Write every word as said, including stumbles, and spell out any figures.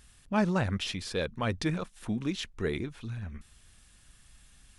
"My lamb," she said, "my dear, foolish, brave lamb."